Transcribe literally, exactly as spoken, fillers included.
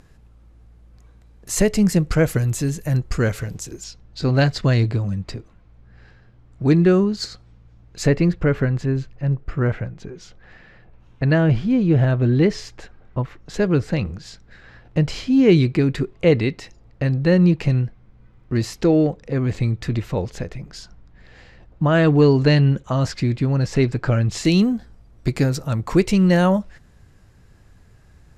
Settings and preferences and preferences. So that's where you go into Windows, settings, preferences, and preferences. And now here you have a list of several things. And here you go to edit, and then you can restore everything to default settings. Maya will then ask you, do you want to save the current scene? Because I'm quitting now.